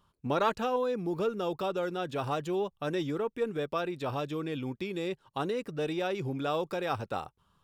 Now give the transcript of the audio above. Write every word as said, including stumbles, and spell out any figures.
મરાઠાઓએ મુઘલ નૌકાદળના જહાજો અને યુરોપિયન વેપારી જહાજોને લૂંટીને અનેક દરિયાઈ હુમલાઓ કર્યા હતા.